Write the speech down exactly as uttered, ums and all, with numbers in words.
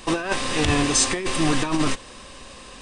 that and escape, and we're done with